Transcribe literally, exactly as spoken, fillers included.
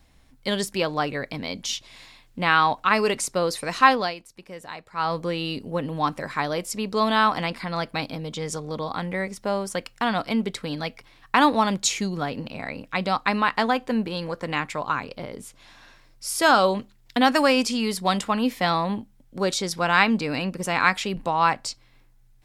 It'll just be a lighter image. Now, I would expose for the highlights because I probably wouldn't want their highlights to be blown out, and I kind of like my images a little underexposed. Like, I don't know, in between. Like, I don't want them too light and airy. I don't. I might. I like them being what the natural eye is. So, another way to use one twenty film, which is what I'm doing because I actually bought